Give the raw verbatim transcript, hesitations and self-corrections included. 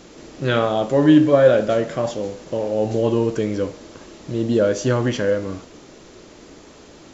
ya I probably buy like die cast or or or model things lor maybe ah see how rich I am ah